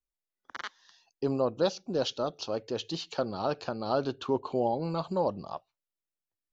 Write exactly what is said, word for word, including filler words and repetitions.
Im Nordwesten der Stadt zweigt der Stichkanal Canal de Tourcoing nach Norden ab.